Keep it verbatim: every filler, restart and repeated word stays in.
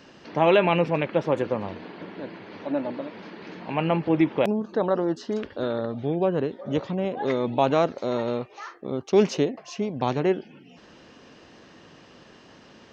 তাহলে মানুষ অনেকটা সচেতন হবে। আপনার নামটা? আমার নাম প্রদীপ কর। এই মুহূর্তে আমরা রয়েছি বউবাজারে, যেখানে বাজার চলছে, সেই বাজারের